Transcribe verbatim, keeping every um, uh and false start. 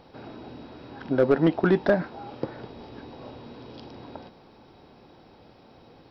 la vermiculita.